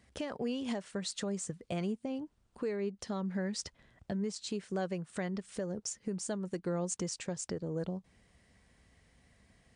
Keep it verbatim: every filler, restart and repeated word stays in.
"Can't we have first choice of anything?" queried Tom Hurst, a mischief-loving friend of Philip's, whom some of the girls distrusted a little.